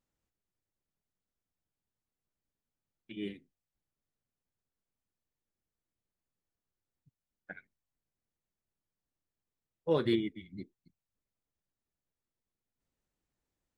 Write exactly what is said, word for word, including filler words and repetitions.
ที่โอ้ดีดีดี